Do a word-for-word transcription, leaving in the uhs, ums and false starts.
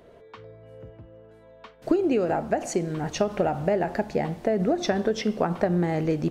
Quindi ora versi in una ciotola bella capiente duecentocinquanta millilitri di